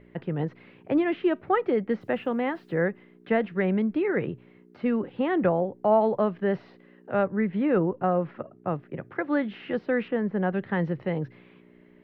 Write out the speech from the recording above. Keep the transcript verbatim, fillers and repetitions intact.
documents. And, you know, she appointed the special master, Judge Raymond Dearie, to handle all of this uh, review of, of, you know, privilege assertions and other kinds of things.